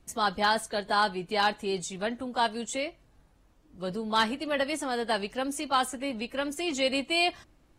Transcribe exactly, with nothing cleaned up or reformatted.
અભ્યાસ કરતા વિદ્યાર્થીએ જીવન ટૂંકાવ્યું છે. વધુ માહિતી મેળવી સંવાદદાતા વિક્રમસિંહ પાસેથી. વિક્રમસિંહ, જે રીતે